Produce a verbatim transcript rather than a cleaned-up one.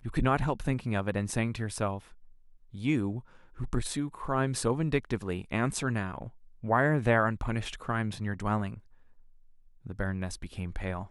You could not help thinking of it and saying to yourself, you, who pursue crime so vindictively, answer now. Why are there unpunished crimes in your dwelling? The Baroness became pale.